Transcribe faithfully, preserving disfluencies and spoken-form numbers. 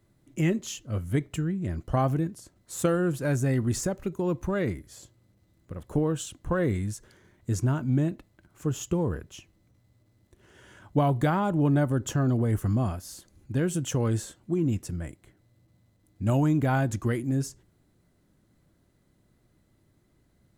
inch of victory and providence serves as a receptacle of praise. But of course, praise is not meant for storage. While God will never turn away from us, there's a choice we need to make. Knowing God's greatness